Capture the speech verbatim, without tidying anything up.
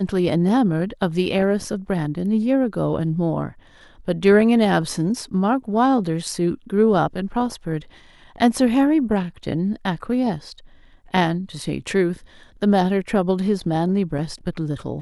enamored of the heiress of Brandon a year ago and more, but during an absence Mark Wilder's suit grew up and prospered, and Sir Harry Bracton acquiesced, and, to say truth, the matter troubled his manly breast but little.